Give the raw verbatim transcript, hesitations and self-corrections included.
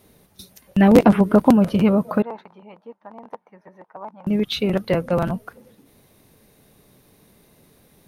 nawe avuga ko mu gihe bakoresha igihe gito n'inzitizi zikaba nke n'ibiciro byagabanuka